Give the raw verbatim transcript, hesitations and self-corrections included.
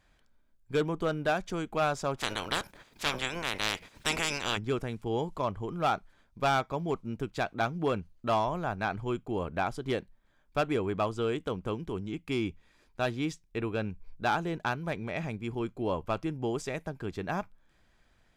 Gần một tuần đã trôi qua sau trận động đất. Trong những ngày này, tình hình ở nhiều thành phố còn hỗn loạn và có một thực trạng đáng buồn, đó là nạn hôi của đã xuất hiện. Phát biểu với báo giới, Tổng thống Thổ Nhĩ Kỳ Tayyip Erdogan đã lên án mạnh mẽ hành vi hôi của và tuyên bố sẽ tăng cường trấn áp.